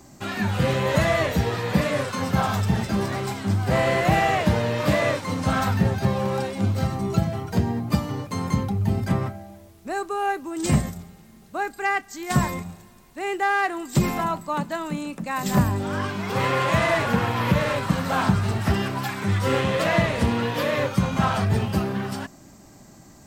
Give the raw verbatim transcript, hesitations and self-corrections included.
Meu boi bonito, boi prateado, vem dar um viva ao cordão encanado.